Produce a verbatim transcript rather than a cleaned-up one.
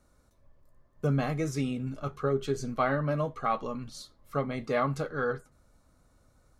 The magazine approaches environmental problems from a down-to-earth,